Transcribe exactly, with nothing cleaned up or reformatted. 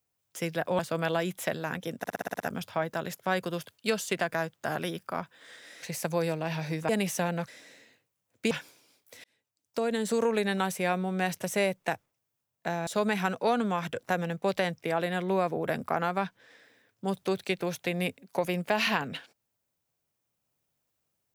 sillä somella itselläänkin tämmöistä haitallista vaikutusta, jos sitä käyttää liikaa. Siis se voi olla ihan hyvä. Pienissä annoksissa. Toinen surullinen asia on mun mielestä se, että somehan on mahd- tämmöinen potentiaalinen luovuuden kanava, mutta tutkitusti niin kovin vähän